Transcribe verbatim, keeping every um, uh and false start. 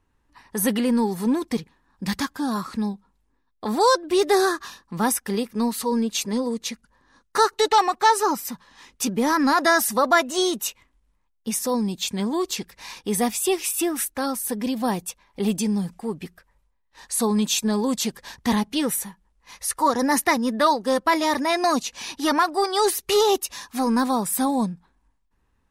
заглянул внутрь, да так и ахнул. «Вот беда!» — воскликнул солнечный лучик. «Как ты там оказался? Тебя надо освободить!» И солнечный лучик изо всех сил стал согревать ледяной кубик. Солнечный лучик торопился. «Скоро настанет долгая полярная ночь! Я могу не успеть!» — волновался он.